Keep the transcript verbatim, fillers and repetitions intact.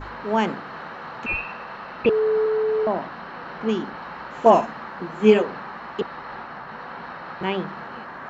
one, two, four, three, four, zero, eight, nine,